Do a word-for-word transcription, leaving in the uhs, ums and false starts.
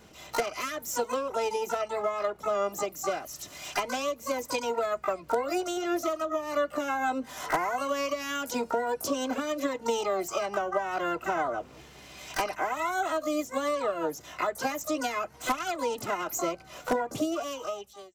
that absolutely these underwater plumes exist. And they exist anywhere from forty meters in the water column all the way down to fourteen hundred meters in the water column. And all of these layers are testing out highly toxic for P A Hs.